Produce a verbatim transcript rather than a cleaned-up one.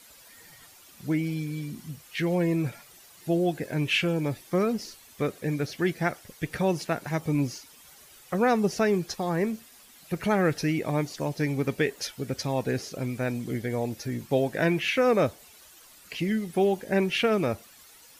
We join Vorg and Sherna first, but in this recap, because that happens around the same time, for clarity, I'm starting with a bit with the TARDIS and then moving on to Vorg and Sherna. Cue Vorg and Sherna.